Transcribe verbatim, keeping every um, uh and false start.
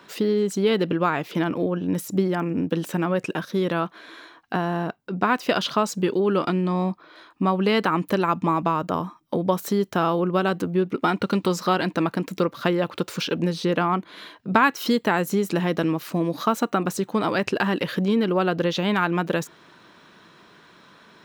في زيادة بالوعي فينا نقول نسبياً بالسنوات الأخيرة. آه بعد في أشخاص بيقولوا أنه مولاد عم تلعب مع بعضها وبسيطة، والولد بيقول ما أنتوا كنتوا صغار أنت ما كنت تضرب خيك وتدفش ابن الجيران. بعد في تعزيز لهذا المفهوم، وخاصة بس يكون أوقات الأهل إخدين الولد راجعين على المدرسة